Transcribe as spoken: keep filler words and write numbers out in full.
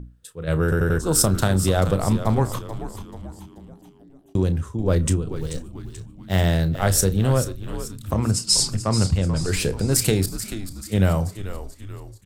whatever. Still sometimes, yeah, but I'm I'm more in who I do it with. And I said, you know what? If I'm gonna if I'm gonna pay a membership, in this case, you know,